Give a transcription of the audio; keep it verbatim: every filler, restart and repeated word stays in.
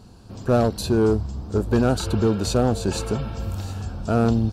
Proud to have been asked to build the sound system, and